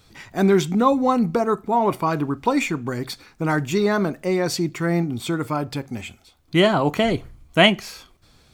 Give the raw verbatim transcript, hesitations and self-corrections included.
And there's no one better qualified to replace your brakes than our G M and A S E trained and certified technicians. Yeah, okay. Thanks.